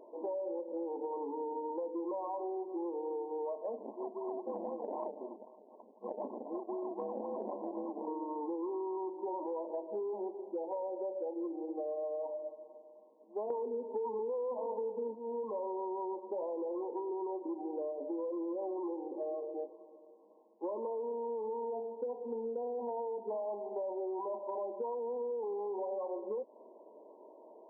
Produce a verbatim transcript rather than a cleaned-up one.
وصاحبوهن بمعروف وأشهدوا منكم وأقيموا الشهادة لله ذلكم يوعظ به من كان يؤمن بالله واليوم الآخر ومن يتق الله يجعل له مخرجا ويرزقه